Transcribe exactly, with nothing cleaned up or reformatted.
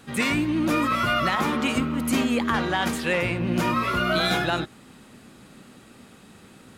Din, när du är ute i alla trän, ibland